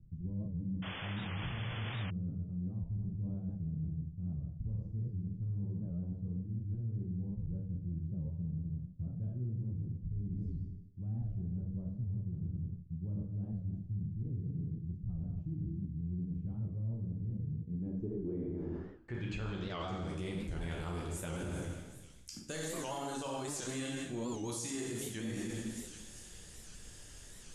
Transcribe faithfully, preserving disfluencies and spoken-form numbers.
Could determine the outcome of the game depending on how they disseminate it. Thanks for calling as always, Simeon. We'll, we'll see you if you need it.